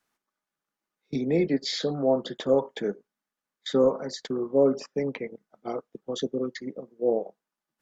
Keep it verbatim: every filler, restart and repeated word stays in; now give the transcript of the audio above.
He needed someone to talk to, so as to avoid thinking about the possibility of war.